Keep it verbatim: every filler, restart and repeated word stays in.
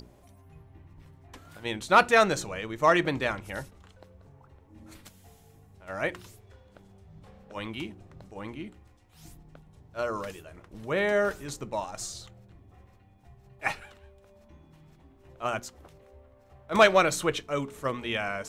I mean, it's not down this way. We've already been down here. Alright. Boingy. Boingy. Alrighty then. Where is the boss? Oh, that's... I might want to switch out from the uh,